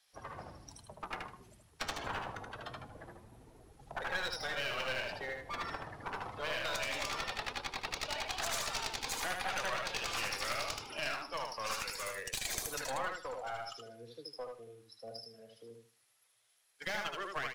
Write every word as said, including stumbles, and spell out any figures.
I kind of started yeah, last year. Don't yeah, touch me. I kind of rushed this shit, bro. Yeah, I'm going for it, bro. The bar is so ass, man. This shit's fucking disgusting, actually. The guy on the roof right